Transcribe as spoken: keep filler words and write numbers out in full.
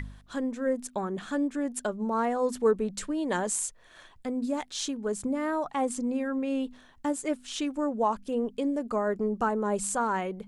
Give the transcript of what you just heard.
Hundreds on hundreds of miles were between us, and yet she was now as near me as if she were walking in the garden by my side.